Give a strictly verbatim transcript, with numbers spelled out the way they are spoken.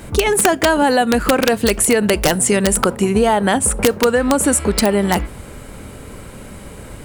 quien sacaba la mejor reflexión de canciones cotidianas que podemos escuchar en la